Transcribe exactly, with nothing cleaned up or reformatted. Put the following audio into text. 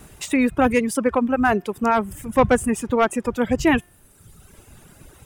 i w prawieniu sobie komplementów. No a w, w obecnej sytuacji to trochę ciężko.